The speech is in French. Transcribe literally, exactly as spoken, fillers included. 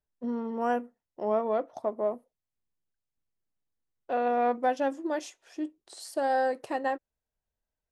Mmh, ouais, ouais, ouais, pourquoi pas. Heu, bah, j'avoue, moi, je suis plus, heu, canapé.